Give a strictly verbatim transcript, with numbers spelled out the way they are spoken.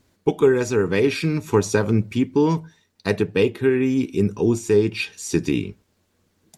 Book a reservation for seven people at a bakery in Osage City